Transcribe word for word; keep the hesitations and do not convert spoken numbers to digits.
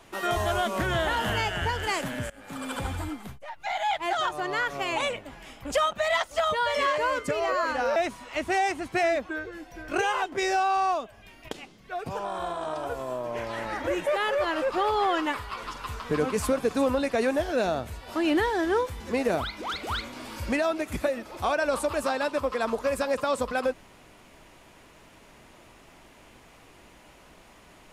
El personaje. ¡Chópera, Chópera! ¡Chópera! Es, ese es este. ¡Rápido! Oh. Ricardo Arjona. Pero qué suerte tuvo, no le cayó nada. Oye, nada, ¿no? Mira. Mira dónde cae. Ahora los hombres adelante porque las mujeres han estado soplando.